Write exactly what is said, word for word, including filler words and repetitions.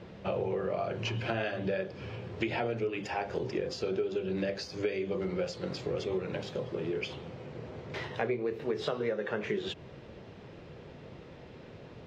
or uh, Japan that we haven't really tackled yet. So those are the next wave of investments for us over the next couple of years. I mean, with, with some of the other countries,